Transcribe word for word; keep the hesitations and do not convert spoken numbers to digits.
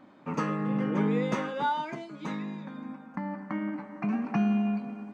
Well, aren't you